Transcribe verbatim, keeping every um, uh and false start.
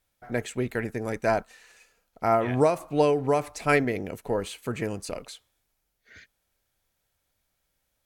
next week or anything like that. Uh, yeah. Rough blow, rough timing, of course, for Jalen Suggs.